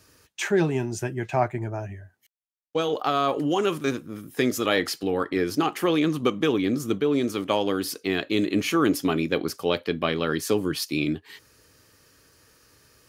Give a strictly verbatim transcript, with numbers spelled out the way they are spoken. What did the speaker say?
trillions that you're talking about here? Well, uh, one of the things that I explore is not trillions, but billions, the billions of dollars in insurance money that was collected by Larry Silverstein.